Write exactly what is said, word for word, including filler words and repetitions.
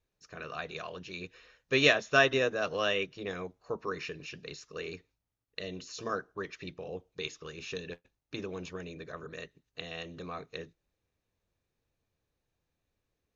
It's kind of the ideology. But yeah, it's the idea that like, you know, corporations should basically, and smart rich people basically should be the ones running the government and demo it,